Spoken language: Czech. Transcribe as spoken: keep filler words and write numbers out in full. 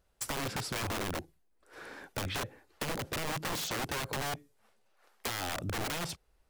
stane se svého lidu. Takže to opravdu ten soud je jako ta dobrá